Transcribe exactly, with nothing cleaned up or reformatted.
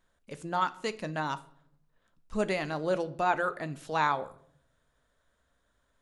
If not thick enough, put in a little butter and flour.